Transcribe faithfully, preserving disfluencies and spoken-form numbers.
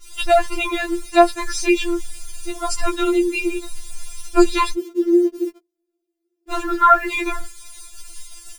That thing again, that vexation, it must have done indeed. But yet, that was hardly either.